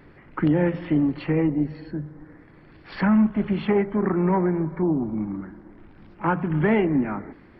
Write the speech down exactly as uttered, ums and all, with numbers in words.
qui es in cedis, sanctificetur nomen tuum, adveniat